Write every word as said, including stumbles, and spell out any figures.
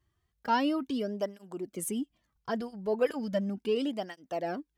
ಕಾಯೋಟಿಯೊಂದನ್ನು ಗುರುತಿಸಿ, ಅದು ಬೊಗಳುವುದನ್ನು ಕೇಳಿದ ನಂತರ